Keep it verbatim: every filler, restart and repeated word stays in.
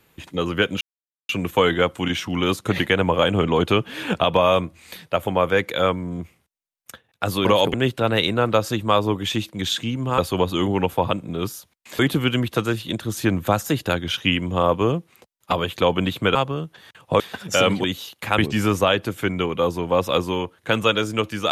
Also wir hatten schon eine Folge gehabt, wo die Schule ist. Könnt ihr gerne mal reinhören, Leute. Aber davon mal weg. Ähm, also oder ob mich daran erinnern, dass ich mal so Geschichten geschrieben habe, dass sowas irgendwo noch vorhanden ist. Heute würde mich tatsächlich interessieren, was ich da geschrieben habe. Aber ich glaube nicht mehr habe. Heute, ähm, ich kann, ob ich diese Seite finde oder sowas. Also kann sein, dass ich noch diese